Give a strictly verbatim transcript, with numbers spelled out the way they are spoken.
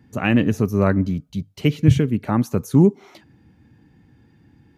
Das eine ist sozusagen die, die technische, wie kam es dazu?